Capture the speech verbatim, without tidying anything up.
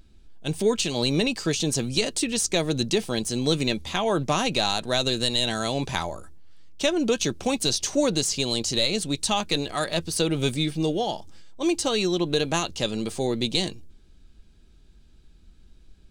Unfortunately, many Christians have yet to discover the difference in living empowered by God rather than in our own power. Kevin Butcher points us toward this healing today as we talk in our episode of A View from the Wall. Let me tell you a little bit about Kevin before we begin.